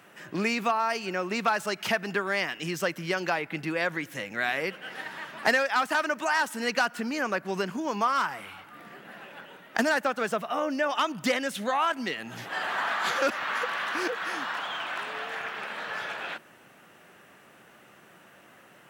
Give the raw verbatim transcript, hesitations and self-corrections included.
Levi, you know, Levi's like Kevin Durant. He's like the young guy who can do everything, right? And I was having a blast, and it got to me, and I'm like, well, then who am I? And then I thought to myself, oh, no, I'm Dennis Rodman.